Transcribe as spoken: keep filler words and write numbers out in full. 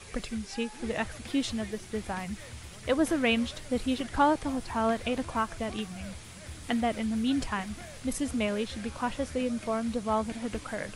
opportunity for the execution of this design. It was arranged that he should call at the hotel at eight o'clock that evening, and that in the meantime Missus Maylie should be cautiously informed of all that had occurred.